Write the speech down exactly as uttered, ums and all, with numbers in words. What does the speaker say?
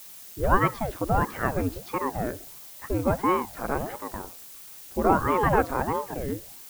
이것이 저도 작은 지체라도 큰 것이 저런 하더라. 보라 하나 작은 것을